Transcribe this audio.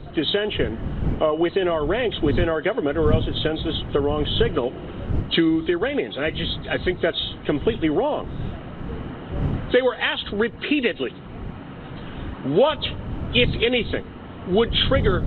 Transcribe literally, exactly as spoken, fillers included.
dissension uh, within our ranks, within our government, or else it sends this, the wrong signal to the Iranians. And I just, I think that's completely wrong. They were asked repeatedly, what, if anything, would trigger